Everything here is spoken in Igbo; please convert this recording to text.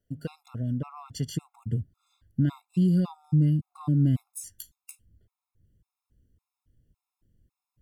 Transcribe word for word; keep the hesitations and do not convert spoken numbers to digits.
nke ndọrọ ndọrọ ọchịchị obodo na ihe omume gọọmenti.